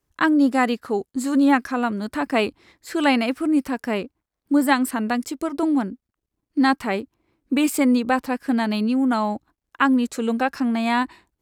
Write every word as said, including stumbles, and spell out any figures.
आंनि गारिखौ जुनिया खालामनो थाखाय सोलायनायफोरनि थाखाय मोजां सानदांथिफोर दंमोन, नाथाय बेसेननि बाथ्रा खोनानायनि उनाव आंनि थुलुंगाखांनाया